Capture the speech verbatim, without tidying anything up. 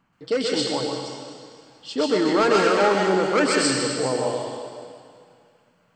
Vacation point. She'll be running her own university before long.